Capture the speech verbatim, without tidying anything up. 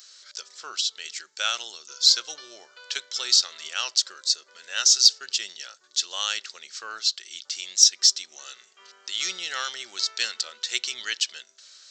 The first major battle of the Civil War took place on the outskirts of Manassas, Virginia, July twenty-first, eighteen sixty-one. The Union Army was bent on taking Richmond.